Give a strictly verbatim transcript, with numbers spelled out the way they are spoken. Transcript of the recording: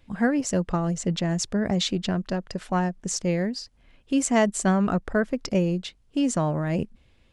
Well, hurry so, Polly, said Jasper, as she jumped up to fly up the stairs. He's had some a perfect age. He's all right.